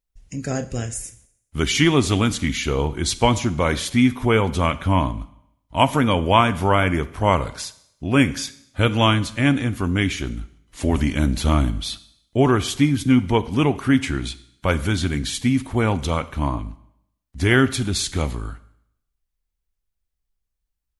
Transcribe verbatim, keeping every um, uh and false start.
And God bless. The Sheila Zilinsky Show is sponsored by Steve Quayle dot com, offering a wide variety of products, links, headlines, and information for the end times. Order Steve's new book, Little Creatures, by visiting Steve Quayle dot com. Dare to discover.